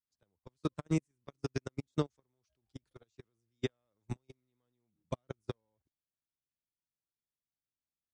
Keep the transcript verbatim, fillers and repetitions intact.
Po prostu taniec jest bardzo dynamiczną formą sztuki, która się rozwija w moim mniemaniu bardzo